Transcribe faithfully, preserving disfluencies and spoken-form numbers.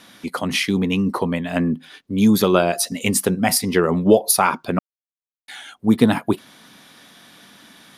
you're consuming incoming and news alerts and instant messenger and WhatsApp, and we can we